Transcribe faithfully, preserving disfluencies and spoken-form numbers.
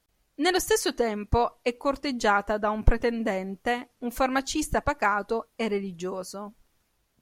Nello stesso tempo è corteggiata da un pretendente, un farmacista pacato e religioso.